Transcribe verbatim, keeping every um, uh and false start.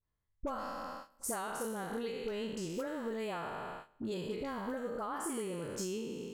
உலக விளையா என்கிட்ட அவ்வளவு காசு இல்லையே மச்சி.